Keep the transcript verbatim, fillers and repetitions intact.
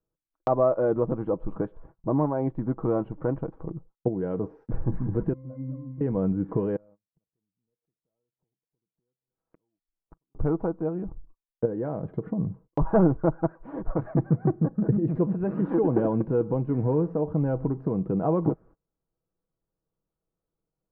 Aber äh, du hast natürlich absolut recht. Wann machen wir eigentlich die südkoreanische Franchise-Folge? Oh ja, das wird jetzt ein Thema in Südkorea. Parasite-Serie? Äh, ja, ich glaube schon. ich glaube tatsächlich schon, ja. Und äh, Bong Joon-ho ist auch in der Produktion drin. Aber gut.